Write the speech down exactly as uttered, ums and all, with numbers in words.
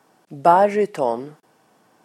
baryton